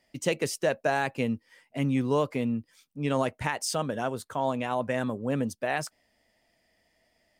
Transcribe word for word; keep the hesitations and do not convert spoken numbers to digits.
You take a step back and and you look and, you know, like Pat Summitt, I was calling Alabama women's basketball.